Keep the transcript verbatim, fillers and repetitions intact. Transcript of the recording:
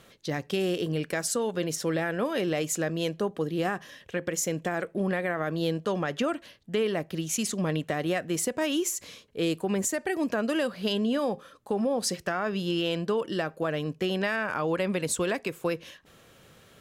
ya que en el caso venezolano el aislamiento podría representar un agravamiento mayor de la crisis humanitaria de ese país. Eh, comencé preguntándole a Eugenio cómo se estaba viviendo la cuarentena ahora en Venezuela, que fue